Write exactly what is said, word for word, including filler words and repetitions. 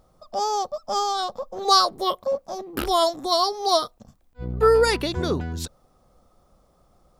Breaking news.